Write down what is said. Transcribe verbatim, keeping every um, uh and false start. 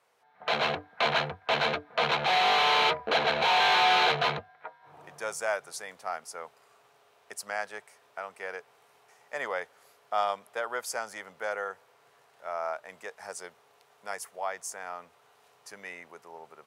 It does that at the same time, so it's magic. I don't get it. Anyway, um, that riff sounds even better uh, and get, has a nice wide sound to me with a little bit of